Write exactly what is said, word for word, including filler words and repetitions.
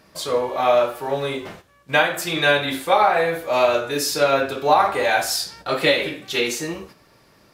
So uh, for only nineteen ninety-five, uh, this uh, DeBlock ass. Okay, Jason.